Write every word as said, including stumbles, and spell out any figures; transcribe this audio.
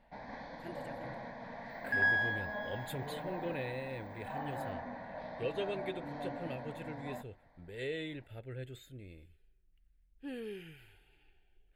간다 간다. 그러고 보면 엄청 참은 거네. 우리 한 여사. 여자 관계도 복잡한 아버지를 위해서 매일 밥을 해줬으니. 음...